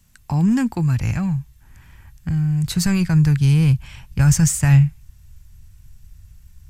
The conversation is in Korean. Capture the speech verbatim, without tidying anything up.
없는 꼬마래요. 음, 조성희 감독이 여섯 살